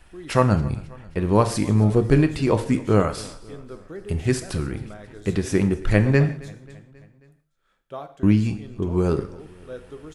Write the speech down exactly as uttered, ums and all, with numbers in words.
Astronomy, it was the immovability of the Earth. In history, it is the independent free will.